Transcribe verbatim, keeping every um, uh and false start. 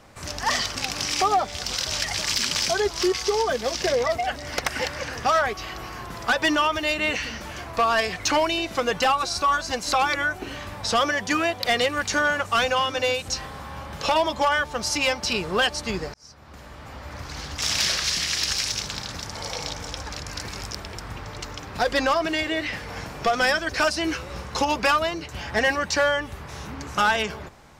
Oh, oh, they keep going. Okay, okay. All right. I've been nominated by Tony from the Dallas Stars Insider, so I'm going to do it, and in return, I nominate Paul McGuire from C M T. Let's do this. I've been nominated by my other cousin, Cole Belland, and in return, I